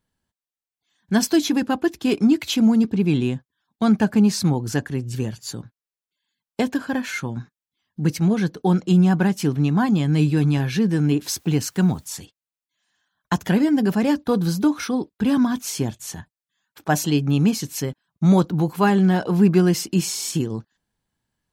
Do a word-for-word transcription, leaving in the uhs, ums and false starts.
Настойчивые попытки ни к чему не привели. Он так и не смог закрыть дверцу. Это хорошо. Быть может, он и не обратил внимания на ее неожиданный всплеск эмоций. Откровенно говоря, тот вздох шел прямо от сердца. В последние месяцы Мот буквально выбилась из сил.